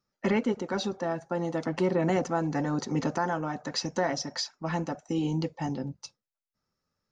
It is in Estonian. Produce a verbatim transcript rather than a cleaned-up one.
Redditi kasutajad panid aga kirja need vandenõud, mida täna loetakse tõeseks, vahendab The Independent.